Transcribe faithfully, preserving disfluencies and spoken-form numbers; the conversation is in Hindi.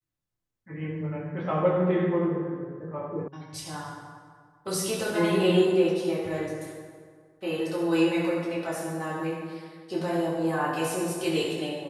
रील बनाने पे साबरमती रिपोर्ट भी देखी मैंने, काफी अच्छी है। अच्छा, उसकी तो वो मैंने भी यही देखी है, ट्वेल्थ फेल, तो वही मेरे को इतनी पसंद आ गई कि भाई अभी आगे से उसके देखने हैं।